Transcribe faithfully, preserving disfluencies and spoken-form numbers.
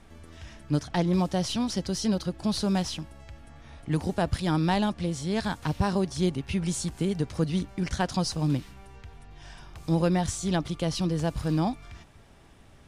Notre alimentation, c'est aussi notre consommation. Le groupe a pris un malin plaisir à parodier des publicités de produits ultra transformés. On remercie l'implication des apprenants,